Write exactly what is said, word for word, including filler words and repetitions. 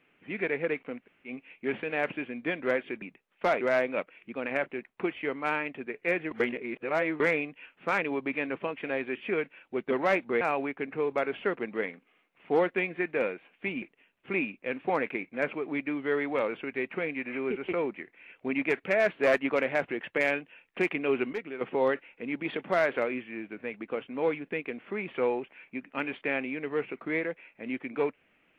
If you get a headache from thinking, your synapses and dendrites are fight drying up. You're going to have to push your mind to the edge of the brain. The right brain finally will begin to function as it should. With the right brain, now we're controlled by the serpent brain. Four things it does: feed, flee, and fornicate. And that's what we do very well. That's what they train you to do as a soldier. When you get past that, you're going to have to expand, clicking those amygdala for it, and you'll be surprised how easy it is to think, because the more you think in free souls, you understand the universal creator, and you can go